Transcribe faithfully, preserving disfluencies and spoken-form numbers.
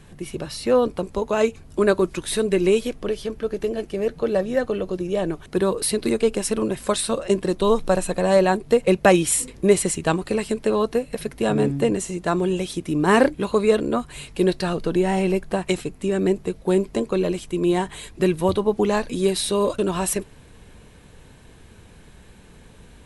participación, tampoco hay una construcción de leyes, por ejemplo, que tengan que ver con la vida, con lo cotidiano. Pero siento yo que hay que hacer un esfuerzo entre todos para sacar adelante el país. Necesitamos que la gente vote, efectivamente, mm. necesitamos legitimar los gobiernos, que nuestras autoridades electas efectivamente cuenten con la legitimidad del voto popular, y eso nos hace